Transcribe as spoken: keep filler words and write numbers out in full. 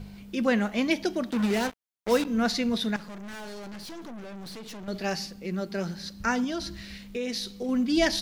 Y bueno, en esta oportunidad, hoy no hacemos una jornada de donación como lo hemos hecho en, otras, en otros años, es un día